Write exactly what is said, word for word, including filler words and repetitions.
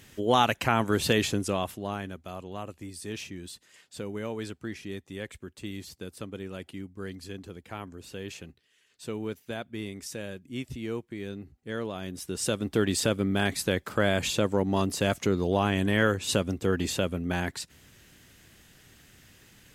a lot of conversations offline about a lot of these issues. So we always appreciate the expertise that somebody like you brings into the conversation. So with that being said, Ethiopian Airlines, the seven thirty-seven MAX that crashed several months after the Lion Air seven thirty-seven MAX,